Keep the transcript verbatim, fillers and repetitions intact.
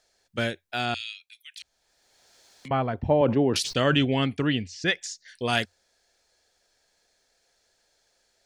But uh, by like Paul George, thirty-one, three and six, like